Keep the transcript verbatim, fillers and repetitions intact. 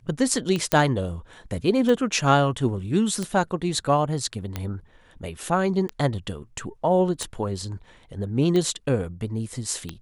But this at least I know, that any little child who will use the faculties God has given him may find an antidote to all its poison in the meanest herb beneath his feet.